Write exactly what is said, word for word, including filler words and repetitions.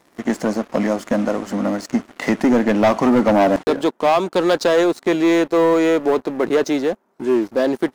किस तरह से पॉली हाउस के अंदर शिमला मिर्च की खेती करके लाखों रुपए कमा रहे हैं। जब जो काम करना चाहे उसके लिए तो ये बहुत बढ़िया चीज है जी, बेनिफिट